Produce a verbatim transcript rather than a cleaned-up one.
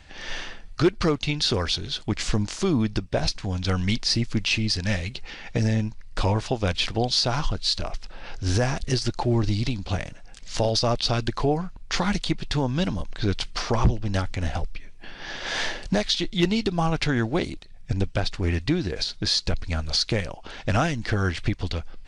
Good protein sources, which from food the best ones are meat, seafood, cheese, and egg, and then colorful vegetable and salad stuff. That is the core of the eating plan. Falls outside the core, try to keep it to a minimum because it's probably not going to help you. Next, you need to monitor your weight, and the best way to do this is stepping on the scale. And I encourage people to